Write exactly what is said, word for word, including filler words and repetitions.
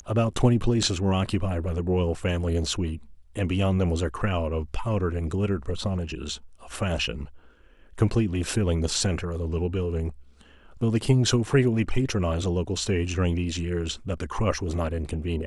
About twenty places were occupied by the royal family and suite, and beyond them was a crowd of powdered and glittered personages of fashion, completely filling the center of the little building, though the king so frequently patronized the local stage during these years that the crush was not inconvenient.